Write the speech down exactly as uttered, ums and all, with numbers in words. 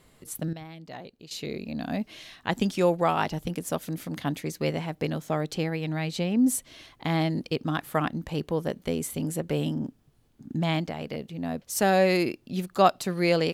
It's the mandate issue, you know. I think you're right. I think it's often from countries where there have been authoritarian regimes, and it might frighten people that these things are being mandated, you know. So you've got to really